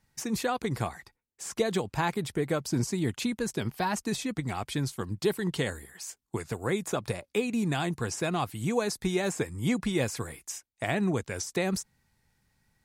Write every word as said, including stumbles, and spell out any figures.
and shopping cart. Schedule package pickups and see your cheapest and fastest shipping options from different carriers. With rates up to eighty-nine percent off U S P S and U P S rates. And with the Stamps...